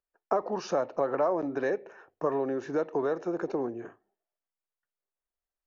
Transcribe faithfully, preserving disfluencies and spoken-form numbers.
Ha cursat el grau en Dret per la Universitat Oberta de Catalunya.